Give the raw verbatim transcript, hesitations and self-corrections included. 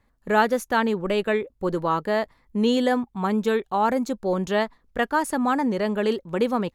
ராஜஸ்தானி உடைகள் பொதுவாக நீலம், மஞ்சள், ஆரஞ்சு போன்ற பிரகாசமான நிறங்களில் வடிவமைக்கப்பட்டுள்ளன.